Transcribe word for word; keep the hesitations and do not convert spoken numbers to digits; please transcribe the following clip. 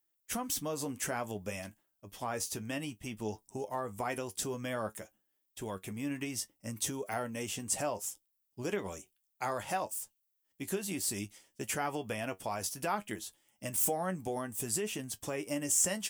Trump's Muslim travel ban applies to many people who are vital to America, to our communities, and to our nation's health. Literally, our health. Because, you see, the travel ban applies to doctors, and foreign-born physicians play an essential